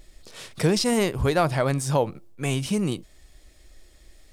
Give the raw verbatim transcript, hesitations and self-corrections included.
可是现在回到台湾之后，每天你